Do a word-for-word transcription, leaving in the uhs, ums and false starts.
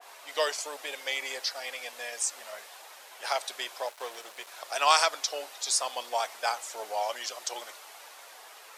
you go through a bit of media training, and there's, you know, you have to be proper a little bit. And I haven't talked to someone like that for a while. I'm usually I'm talking to